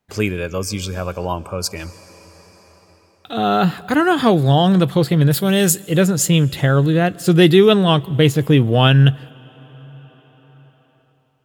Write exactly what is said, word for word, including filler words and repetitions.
completed it. Those usually have like a long post game. Uh, I don't know how long the post game in this one is. It doesn't seem terribly bad. So they do unlock basically one